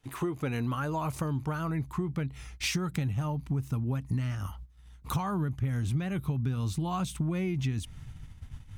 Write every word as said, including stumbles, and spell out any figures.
Crouppen and my law firm, Brown and Crouppen, sure can help with the what now. Car repairs, medical bills, lost wages,